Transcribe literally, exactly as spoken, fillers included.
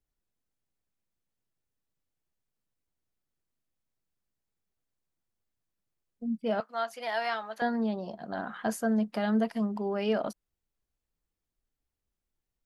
انتي اقنعتيني قوي عامة. يعني انا حاسة ان الكلام ده كان جوايا